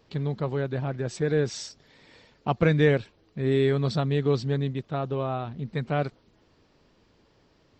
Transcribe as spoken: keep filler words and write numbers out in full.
que nunca voy a dejar de hacer es aprender. Y unos amigos me han invitado a intentar